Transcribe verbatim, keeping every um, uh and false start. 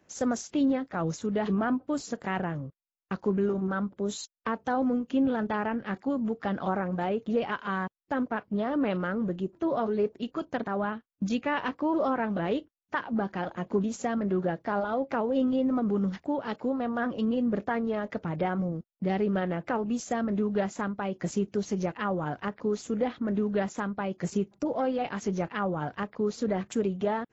semestinya kau sudah mampus sekarang. Aku belum mampus, atau mungkin lantaran aku bukan orang baik. Yaa, tampaknya memang begitu. Olip ikut tertawa. Jika aku orang baik, tak bakal aku bisa menduga kalau kau ingin membunuhku. Aku memang ingin bertanya kepadamu, dari mana kau bisa menduga sampai ke situ? Sejak awal aku sudah menduga sampai ke situ. Oh ya, sejak awal aku sudah curiga,